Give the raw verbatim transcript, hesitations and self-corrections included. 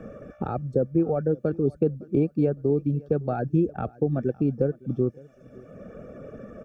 आप जब भी ऑर्डर करते हो उसके एक या दो दिन के बाद ही आपको मतलब कि इधर जो